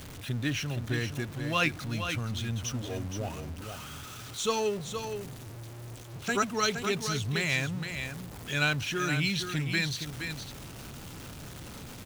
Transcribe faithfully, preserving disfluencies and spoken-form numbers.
conditional pick that likely turns into a one. So, so Frank Reich gets his man, and I'm sure he's convinced